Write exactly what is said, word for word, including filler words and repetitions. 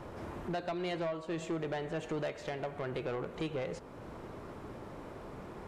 The company has also issued debentures to the extent of twenty crore. ठीक है.